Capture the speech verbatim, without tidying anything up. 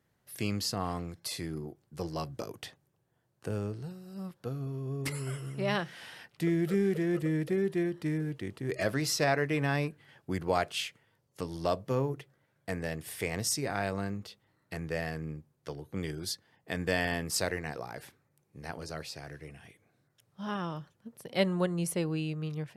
theme song to The Love Boat. The Love Boat. Yeah. Do, do, do, do, do, do, do, do, do. Every Saturday night, we'd watch The Love Boat and then Fantasy Island and then the local news and then Saturday Night Live. And that was our Saturday night. Wow. That's, and when you say we, you mean your